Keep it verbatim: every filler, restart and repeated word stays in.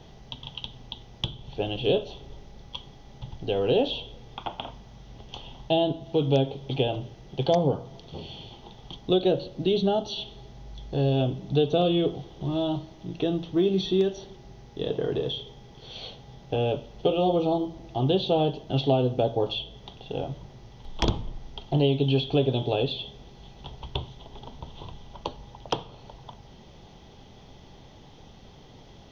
Finish it. There it is. And put back again the cover. Look at these nuts. Um, they tell you, well, you can't really see it. Yeah, there it is. Uh, put it always on on this side and slide it backwards. So, and then you can just click it in place.